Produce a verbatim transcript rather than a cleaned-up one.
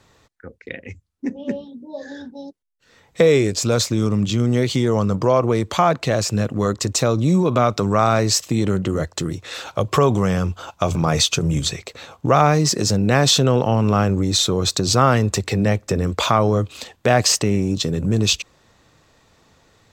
Okay. Hey, it's Leslie Odom Junior here on the Broadway Podcast Network to tell you about the Rise Theater Directory, a program of Maestra Music. Rise is a national online resource designed to connect and empower backstage and administration